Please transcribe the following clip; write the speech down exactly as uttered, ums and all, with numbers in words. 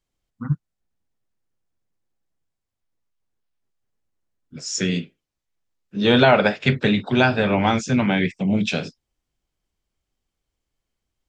Sí, yo la verdad es que películas de romance no me he visto muchas.